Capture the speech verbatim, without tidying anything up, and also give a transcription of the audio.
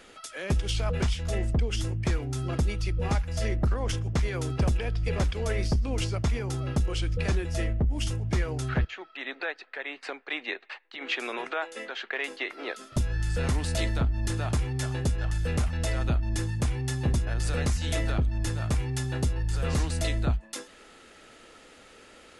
Эту шапочку в душ купил, в магните по акции грош купил, таблетки водой из луж запил, может Кеннеди уж убил. Хочу передать корейцам привет, Кимчина ну да, даже корейки нет. За русских да, да, да, да, да, да, да. За Россию да, да, да. За русских да.